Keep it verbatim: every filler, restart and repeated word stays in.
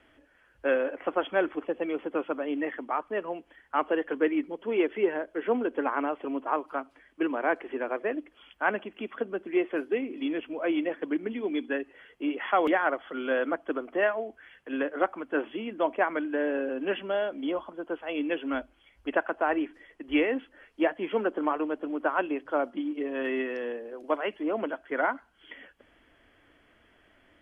ثلاثة عشر ألف وثلاثمائة وستة وسبعين ناخب بعثنا لهم عن طريق البريد مطوية فيها جملة العناصر المتعلقة بالمراكز إلى غير ذلك. عندنا كيف كيف خدمة اليو اس اس دي اللي نجموا أي ناخب المليون يبدأ يحاول يعرف المكتب نتاعو رقم التسجيل، دونك يعمل نجمة مئة وخمسة وتسعين نجمة بطاقة تعريف دياز، يعطي جملة المعلومات المتعلقة بوضعيته يوم الاقتراع.